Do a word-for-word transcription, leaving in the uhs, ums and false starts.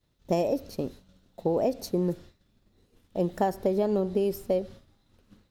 Teche, coche. En castellano dice